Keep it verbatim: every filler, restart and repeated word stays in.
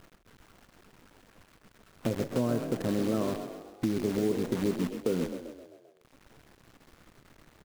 As a prize for coming last, he was awarded the wooden spoon.